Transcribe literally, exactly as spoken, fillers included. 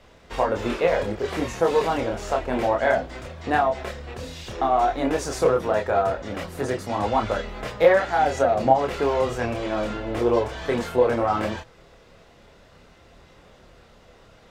part of the air. You put huge turbos on, you're going to suck in more air. Now, uh, and this is sort of like uh, you know, physics one oh one, but air has uh, molecules and you know little things floating around, and